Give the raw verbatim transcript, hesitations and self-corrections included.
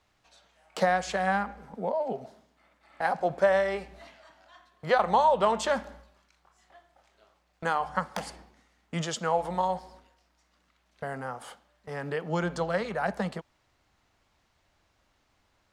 Cash App, whoa, Apple Pay. You got them all, don't you? No, you just know of them all? Fair enough. And it would have delayed, I think it